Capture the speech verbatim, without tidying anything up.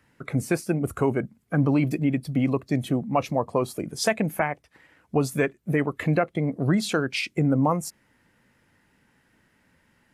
were consistent with COVID and believed it needed to be looked into much more closely. The second fact was that they were conducting research in the months